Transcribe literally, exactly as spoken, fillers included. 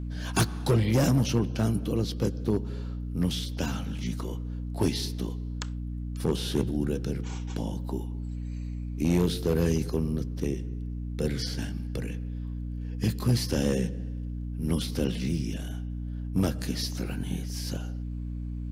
Accogliamo soltanto l'aspetto nostalgico, questo fosse pure per poco. Io starei con te per sempre. E questa è nostalgia, ma che stranezza.